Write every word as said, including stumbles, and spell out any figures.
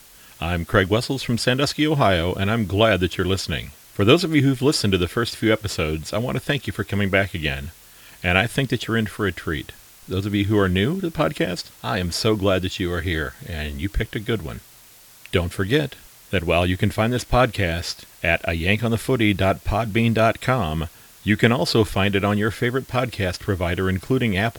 I'm Craig Wessels from Sandusky, Ohio, and I'm glad that you're listening. For those of you who've listened to the first few episodes, I want to thank you for coming back again, and I think that you're in for a treat. Those of you who are new to the podcast, I am so glad that you are here, and you picked a good one. Don't forget that while you can find this podcast at a yank on the footy dot podbean dot com, you can also find it on your favorite podcast provider, including Apple